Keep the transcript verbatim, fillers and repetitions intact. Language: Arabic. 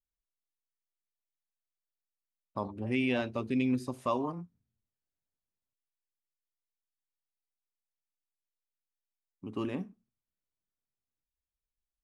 طب هي انت قلت لي نجم الصف اول. بتقول ايه؟